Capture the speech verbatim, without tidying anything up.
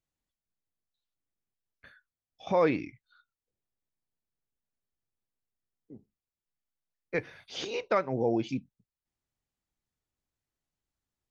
はい。え、冷えたのが美味しい。